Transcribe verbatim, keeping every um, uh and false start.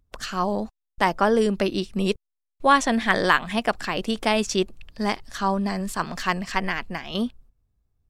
เขาแต่ก็ลืมไปอีกนิดว่าฉันหันหลังให้กับใครที่ใกล้ชิดและเขานั้นสำคัญขนาดไหน